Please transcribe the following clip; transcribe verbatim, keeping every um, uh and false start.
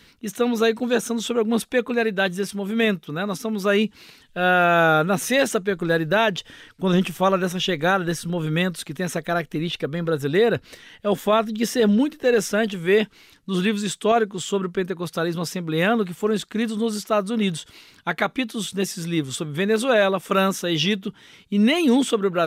estamos aí conversando sobre algumas peculiaridades desse movimento, né? Nós estamos aí uh, na sexta peculiaridade, quando a gente fala dessa chegada desses movimentos que tem essa característica bem brasileira, é o fato de ser muito interessante ver nos livros históricos sobre o pentecostalismo assembleano que foram escritos nos Estados Unidos. Há capítulos nesses livros sobre Venezuela, França, Egito e nenhum sobre o Brasil.